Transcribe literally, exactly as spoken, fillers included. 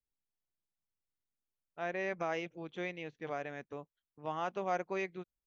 अरे भाई पूछो ही नहीं उसके बारे में तो। वहां तो हर कोई एक दूसरे